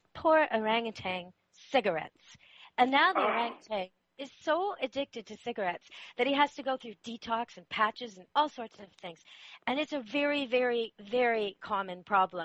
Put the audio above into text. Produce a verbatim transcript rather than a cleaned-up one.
poor orangutan cigarettes. And now the orangutan is so addicted to cigarettes that he has to go through detox and patches and all sorts of things. And it's a very, very, very common problem.